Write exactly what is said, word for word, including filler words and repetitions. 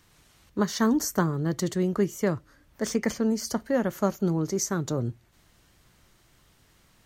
Mae siawns dda nad ydw i'n gweithio, felly gallwn ni stopio ar y ffordd nôl dydd Sadwrn.